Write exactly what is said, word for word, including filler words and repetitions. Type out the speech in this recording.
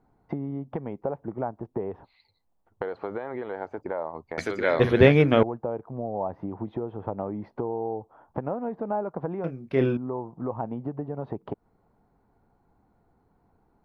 Sí, que me he visto las películas antes de eso. Pero después de Endgame lo dejaste tirado, ok. Después de Endgame no he vuelto a ver como así juicioso, o sea, no he visto, o sea, no, no he visto nada de lo que ha salido, que el- lo- los anillos de yo no sé qué.